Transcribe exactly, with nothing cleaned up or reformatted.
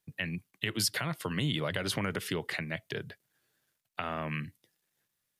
and it was kind of for me, like, I just wanted to feel connected. Um,